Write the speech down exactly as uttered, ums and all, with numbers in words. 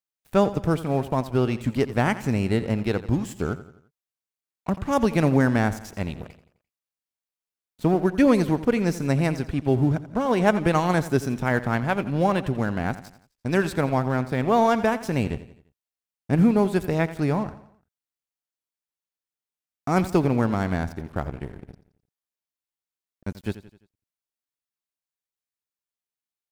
felt the personal responsibility to get vaccinated and get a booster are probably going to wear masks anyway. So what we're doing is we're putting this in the hands of people who probably haven't been honest this entire time, haven't wanted to wear masks, and they're just going to walk around saying, well, I'm vaccinated. And who knows if they actually are. I'm still going to wear my mask in crowded areas. That's just